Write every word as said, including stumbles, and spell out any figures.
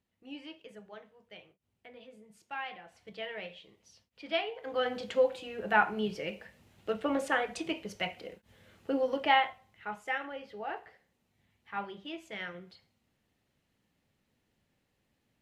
Music is a wonderful thing, and it has inspired us for generations. Today I'm going to talk to you about music, but from a scientific perspective. We will look at how sound waves work, how we hear sound,